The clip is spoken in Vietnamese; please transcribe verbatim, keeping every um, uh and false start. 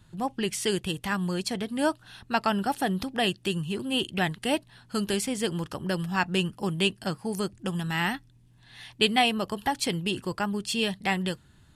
mốc lịch sử thể thao mới cho đất nước, mà còn góp phần thúc đẩy tình hữu nghị, đoàn kết, hướng tới xây dựng một cộng đồng hòa bình, ổn định ở khu vực Đông Nam Á. Đến nay, mọi công tác chuẩn bị của Campuchia đang được